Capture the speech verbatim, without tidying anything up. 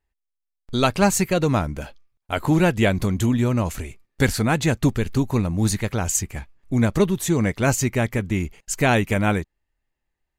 La classica domanda, a cura di Anton Giulio Onofri. Personaggi a tu per tu con la musica classica. Una produzione Classica acca di, Sky Canale